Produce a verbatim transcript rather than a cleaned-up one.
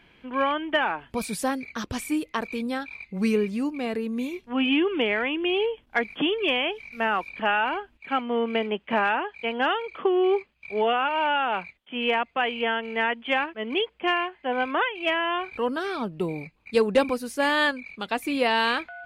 Rhonda. Po Susan, apa sih artinya will you marry me? Will you marry me? Artinya, maukah kamu menikah denganku? Wah, siapa yang ngajak menikah? Selamat ya. Ronaldo. Ya udah Po Susan, makasih ya.